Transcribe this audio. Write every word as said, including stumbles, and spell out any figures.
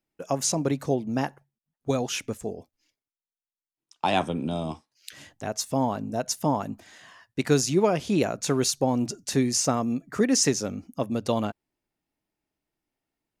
of somebody called Matt Welsh before? I haven't, no. That's fine. That's fine. Because you are here to respond to some criticism of Madonna.